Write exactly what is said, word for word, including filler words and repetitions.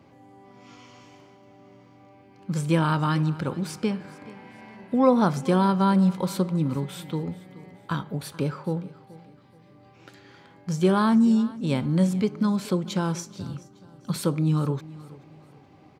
Vzdělávání pro úspěch. Úloha vzdělávání v osobním růstu a úspěchu. Vzdělání je nezbytnou součástí osobního růstu.